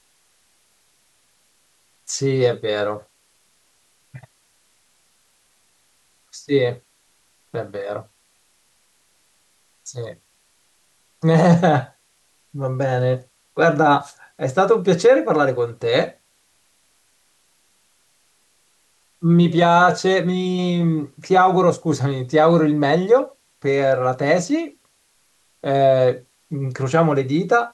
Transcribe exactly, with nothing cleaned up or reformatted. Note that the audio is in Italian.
Sì, è vero. Sì, è vero. Sì. Va bene. Guarda, è stato un piacere parlare con te. Mi piace, mi... ti auguro, scusami, ti auguro il meglio per la tesi. Eh, incrociamo le dita